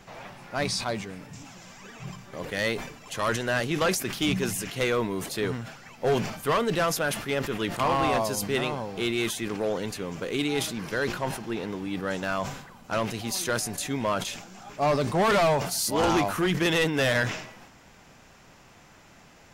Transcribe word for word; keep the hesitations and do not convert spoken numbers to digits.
Nice hydrant. Okay, charging that. He likes the key because it's a K O move too. Mm-hmm. Oh, throwing the down smash preemptively, probably oh, anticipating no. A D H D to roll into him. But A D H D very comfortably in the lead right now. I don't think he's stressing too much. Oh, the Gordo slowly wow. creeping in there.